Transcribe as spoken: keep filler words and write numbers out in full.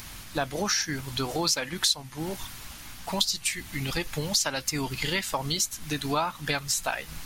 La brochure de Rosa Luxemburg constitue une réponse à la théorie réformiste d'Edward Bernstein.